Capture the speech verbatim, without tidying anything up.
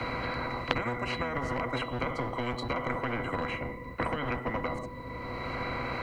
Людина починає розвиватись куди-то, коли туди приходять гроші, приходять рекомендації.